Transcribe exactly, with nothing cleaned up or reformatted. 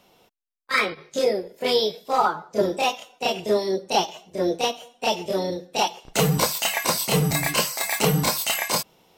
One, two, three, four. Doom tek tek doom tek, doom tek tek doom tek.